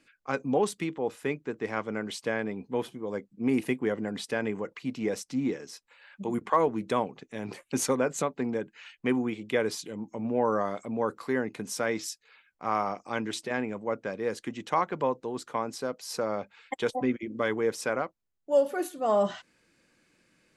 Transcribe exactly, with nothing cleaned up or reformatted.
uh, most people think that they have an understanding. Most people like me think we have an understanding of what P T S D is, but we probably don't. And so that's something that maybe we could get a, a more uh, a more clear and concise uh, understanding of what that is. Could you talk about those concepts uh, just maybe by way of setup? Well, first of all,